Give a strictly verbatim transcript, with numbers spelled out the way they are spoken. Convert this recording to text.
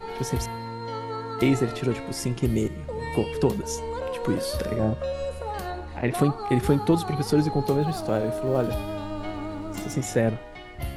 Tipo assim, seis, ele tirou tipo cinco e meio. Todas. Tipo isso, tá ligado? Aí ele foi, ele foi em todos os professores e contou a mesma história. Ele falou, olha, vou ser sincero,